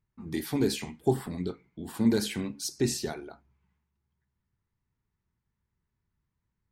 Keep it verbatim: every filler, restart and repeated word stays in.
des fondations profondes ou fondations spéciales.